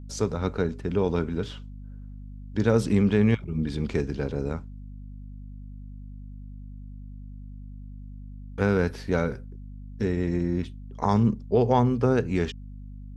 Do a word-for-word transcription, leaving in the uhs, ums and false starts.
daha kaliteli olabilir. Biraz imreniyorum bizim kedilere de. Evet ya, e, an, o anda